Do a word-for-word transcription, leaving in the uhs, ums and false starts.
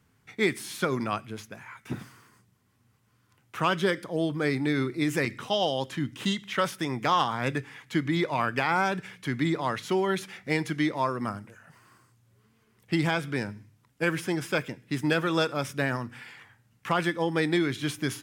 It's so not just that. Project Old May New is a call to keep trusting God to be our guide, to be our source, and to be our reminder. He has been every single second. He's never let us down. Project Old May New is just this